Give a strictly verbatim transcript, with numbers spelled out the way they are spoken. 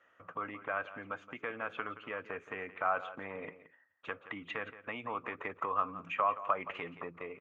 थोड़ी क्लास में मस्ती करना शुरू किया। जैसे क्लास में जब टीचर नहीं होते थे तो हम शॉक फाइट खेलते थे।